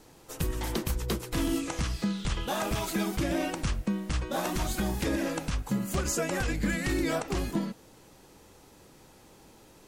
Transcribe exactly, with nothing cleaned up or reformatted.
Vamos Neuquén, vamos Neuquén, con fuerza y alegría. Pum, pum.